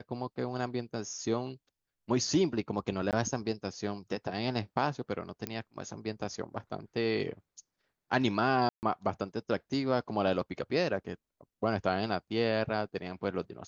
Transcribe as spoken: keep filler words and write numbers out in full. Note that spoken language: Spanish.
como que una ambientación muy simple y como que no le da esa ambientación. Te está en el espacio, pero no tenía como esa ambientación bastante animada, ma- bastante atractiva, como la de los Picapiedra, que bueno, estaban en la Tierra, tenían pues los dinosaurios